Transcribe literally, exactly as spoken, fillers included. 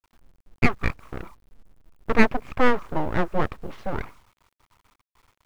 everywhere, but I could scarcely as yet be sure.